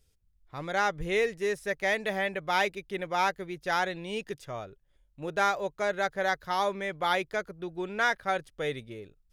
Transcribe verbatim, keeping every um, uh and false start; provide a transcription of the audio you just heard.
हमरा भेल जे सेकेंड हैंड बाइक किनबाक विचार नीक छल मुदा ओकर रखरखावमे बाइकक दुगुना खर्च पड़ि गेल।